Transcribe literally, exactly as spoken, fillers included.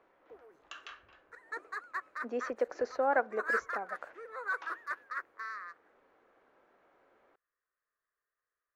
десять аксессуаров для приставок.